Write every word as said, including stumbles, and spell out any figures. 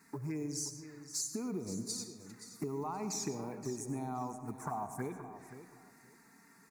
his student, Elisha, is now the prophet.